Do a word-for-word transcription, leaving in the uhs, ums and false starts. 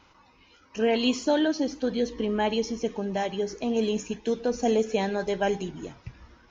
Realizó los estudios primarios y secundarios en el Instituto Salesiano de Valdivia.